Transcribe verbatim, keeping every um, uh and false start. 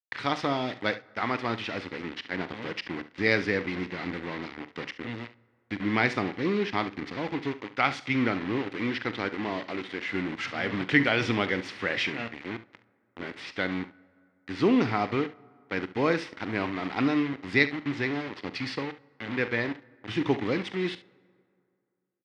krasser, weil damals war natürlich alles auf Englisch, keiner hat auf Deutsch gehört. Sehr, sehr wenige Underground haben auf Deutsch gehört. Mhm. Die meisten haben auf Englisch, Harlequins auch und so. Und das ging dann, ne? Auf Englisch kannst du halt immer alles sehr schön umschreiben. Klingt alles immer ganz fresh irgendwie, ja. Ne? Und als ich dann gesungen habe, bei The Boys, hatten wir auch einen anderen sehr guten Sänger, das war Tiso in der Band. Ein bisschen konkurrenzmäßig.